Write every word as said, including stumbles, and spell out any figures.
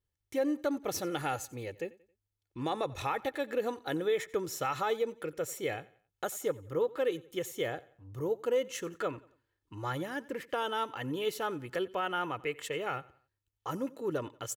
अत्यन्तं प्रसन्नः अस्मि यत् मम भाटकगृहम् अन्वेष्टुं साहाय्यं कृतस्य अस्य ब्रोकर् इत्यस्य ब्रोकरेज् शुल्कं मया दृष्टानाम् अन्येषां विकल्पानाम् अपेक्षया अनुकूलम् अस्ति।